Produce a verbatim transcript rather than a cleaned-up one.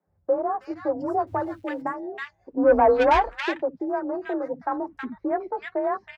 espera y segura cuál es el daño y evaluar que efectivamente lo que estamos diciendo sea